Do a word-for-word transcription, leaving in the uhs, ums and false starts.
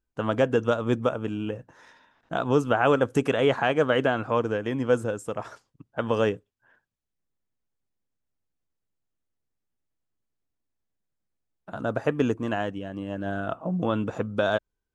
طب ما اجدد بقى بيض بقى بال لا، بص بحاول افتكر اي حاجه بعيده عن الحوار ده لاني بزهق الصراحه. بحب اغير. انا بحب الاتنين عادي يعني، انا عموما بحب